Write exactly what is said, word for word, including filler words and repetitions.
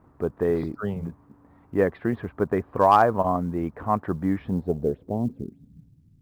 but they Extreme. yeah extreme research, but they thrive on the contributions of their sponsors.